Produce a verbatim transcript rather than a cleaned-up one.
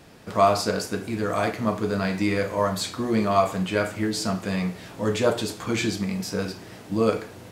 process that either I come up with an idea or I'm screwing off and Jeff hears something, or Jeff just pushes me and says, look,